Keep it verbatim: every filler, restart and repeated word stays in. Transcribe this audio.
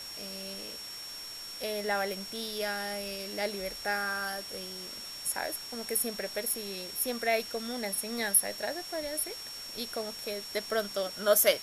eh, eh, la valentía, eh, la libertad, eh, ¿sabes? Como que siempre persigue, siempre hay como una enseñanza detrás, se podría decir, y como que de pronto, no sé,